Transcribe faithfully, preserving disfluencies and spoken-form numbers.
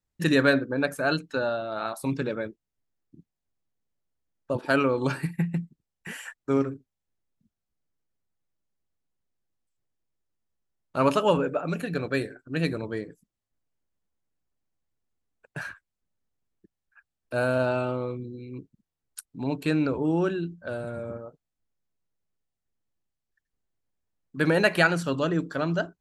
اليابان، بما انك سألت آه، عاصمة اليابان. طب حلو والله. دور. انا بتلخبط بقى، امريكا الجنوبية، امريكا الجنوبية. آم، ممكن نقول آه، بما انك يعني صيدلي والكلام ده،